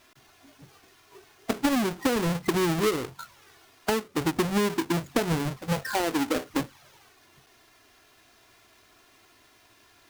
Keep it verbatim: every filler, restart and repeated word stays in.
Upon returning to New York, Alfred is immediately summoned to Maccabi Bethlehem.